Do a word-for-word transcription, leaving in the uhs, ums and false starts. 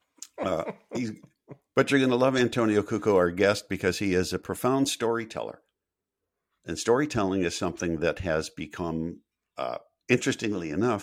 Uh, he's, but you're going to love Antonio Cucco, our guest, because he is a profound storyteller. And storytelling is something that has become, uh, interestingly enough,